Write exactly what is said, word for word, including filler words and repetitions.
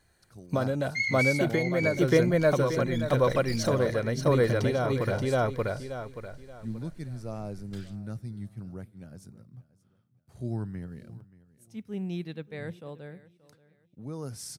मानोना मानोना इभेन्ट मेनेजारफोरनि हाबाफारिनि सावरायजानाय सावरायजानाय रैखाथि राहाफोरा You look at his eyes and there's nothing you can recognize in them. Poor Miriam. It's deeply needed a bare shoulder. Willis